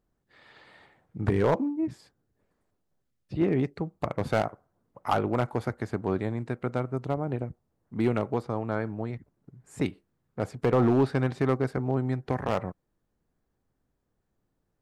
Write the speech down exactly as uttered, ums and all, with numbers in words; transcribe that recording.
De ovnis, sí he visto un par, o sea, algunas cosas que se podrían interpretar de otra manera. Vi una cosa una vez muy, sí, así, pero luz en el cielo que es movimientos raros.